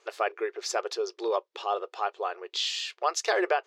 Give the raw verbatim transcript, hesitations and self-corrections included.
unified group of saboteurs blew up part of the pipeline, which once carried about